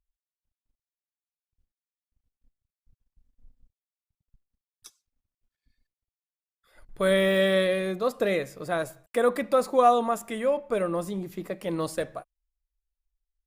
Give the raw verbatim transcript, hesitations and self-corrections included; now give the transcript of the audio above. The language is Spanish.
Pues dos, tres. O sea, creo que tú has jugado más que yo, pero no significa que no sepas.